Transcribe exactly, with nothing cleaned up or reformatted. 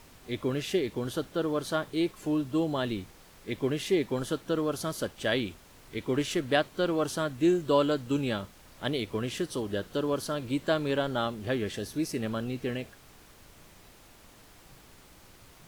एकुणीसशें एकोणसत्तर वर्सा एक फूल दो माली, एकुणीसशें एकोणसत्तर वर्सा सच्चाई, एकुणीसशें ब्यात्तर वर्सा दिल दौलत दुनिया आनी एकुणीसशें चौद्यात्तर वर्सा गीता मेरा नाम ह्या यशस्वी सिनेमांनी तिणें